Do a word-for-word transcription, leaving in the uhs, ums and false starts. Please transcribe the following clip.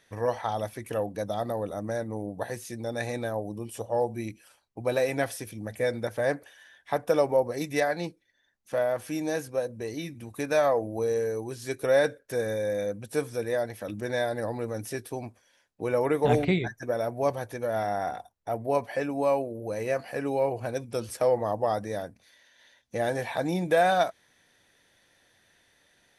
بالراحة على فكرة والجدعنة والأمان، وبحس إن أنا هنا ودول صحابي، وبلاقي نفسي في المكان ده، فاهم؟ حتى لو بقوا بعيد يعني. ففي ناس بقت بعيد وكده و- والذكريات آه، بتفضل يعني في قلبنا، يعني عمري ما نسيتهم. ولو رجعوا اكيد. هتبقى الأبواب هتبقى أبواب حلوة وأيام حلوة، وهنفضل سوا مع بعض يعني. يعني الحنين ده